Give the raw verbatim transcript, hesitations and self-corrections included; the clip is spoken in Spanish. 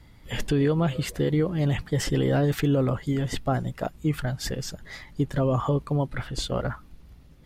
Estudió magisterio en la especialidad de Filología Hispánica y Francesa y trabajó como profesora.